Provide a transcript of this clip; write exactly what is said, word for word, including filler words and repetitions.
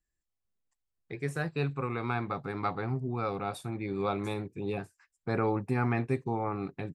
Es que sabes que el problema de Mbappé, Mbappé es un jugadorazo individualmente ya, pero últimamente con el